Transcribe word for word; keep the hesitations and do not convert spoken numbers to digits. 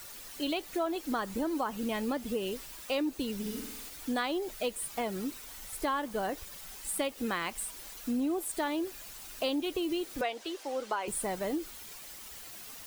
electronic माध्यम वाहिन्यांमध्ये M T V, nine x M, स्टारगट, set max, news time, N D T V twenty four by seven,